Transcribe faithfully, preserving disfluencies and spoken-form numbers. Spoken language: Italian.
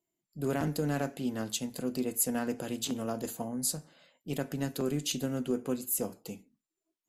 Durante una rapina al centro direzionale parigino La Défense, i rapinatori uccidono due poliziotti.